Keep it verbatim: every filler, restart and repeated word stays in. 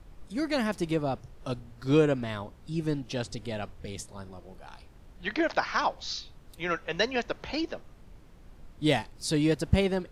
you're going to have to give up a good amount, even just to get a baseline level guy. You're giving up the house, you know, and then you have to pay them. Yeah, so you have to pay them,